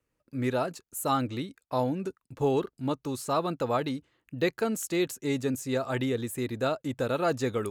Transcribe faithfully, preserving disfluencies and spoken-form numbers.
Mirage, Sangli, ಔಂಧ್, Bhor ಮತ್ತು Sawantwadi Deccan States ಏಜೆನ್ಸಿಯ ಅಡಿಯಲ್ಲಿ ಸೇರಿದ ಇತರ ರಾಜ್ಯಗಳು.